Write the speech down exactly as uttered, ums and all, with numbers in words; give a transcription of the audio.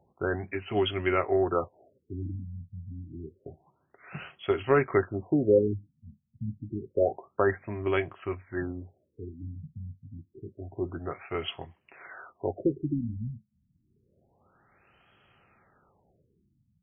then it's always going to be that order. So it's very quick and cool there. Box based on the length of the including that first one. I'll quickly do